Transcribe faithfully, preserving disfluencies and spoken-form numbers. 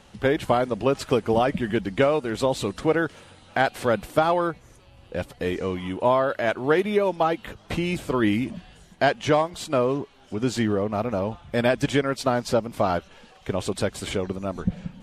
page. Find the blitz, click like, you're good to go. There's also Twitter, at Fred Faour, F A O U R, at Radio Mike P three, at Jong Snow with a zero, not an O, and at Degenerates nine seven five. You can also text the show to the number.